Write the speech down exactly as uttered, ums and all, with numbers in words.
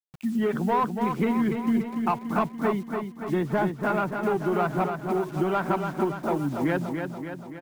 Hier-Mont qui réussit à frapper les installations de la Ramco saoudienne.